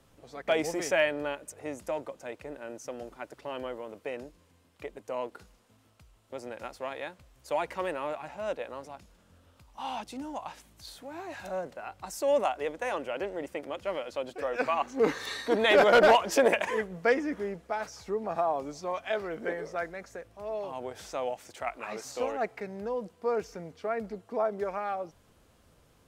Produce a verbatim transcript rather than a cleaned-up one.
like basically saying that his dog got taken and someone had to climb over on the bin, get the dog, wasn't it? That's right, yeah? So I come in, I, I heard it and I was like, oh, do you know what? I swear I heard that. I saw that the other day, Andre. I didn't really think much of it, so I just drove past. Good neighbourhood watching it. It basically passed through my house. I saw everything. It's like next day, oh. Oh, we're so off the track now, I this story. I saw like an old person trying to climb your house.